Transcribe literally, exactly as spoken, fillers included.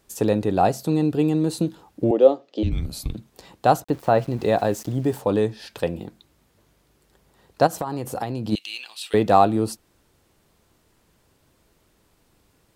exzellente Leistungen bringen müssen oder geben müssen. Das bezeichnet er als liebevolle Strenge. Das waren jetzt einige Ideen aus Ray Dalios